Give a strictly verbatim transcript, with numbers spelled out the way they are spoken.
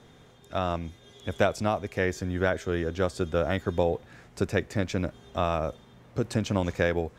Um, if that's not the case and you've actually adjusted the anchor bolt to take tension, uh, put tension on the cable,